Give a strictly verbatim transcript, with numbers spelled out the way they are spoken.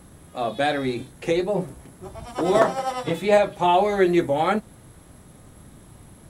uh, battery cable, or if you have power in your barn,